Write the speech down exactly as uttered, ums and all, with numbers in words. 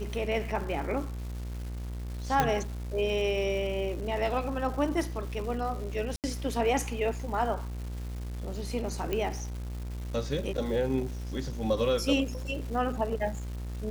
querer cambiarlo, ¿sabes? Eh, me alegro que me lo cuentes porque, bueno, yo no sé si tú sabías que yo he fumado. No sé si lo sabías. ¿Ah, sí? ¿También fuiste fumadora de tabaco? Sí, sí, no lo sabías.